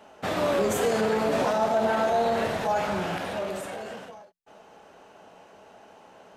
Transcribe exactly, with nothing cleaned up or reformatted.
We still have another partner.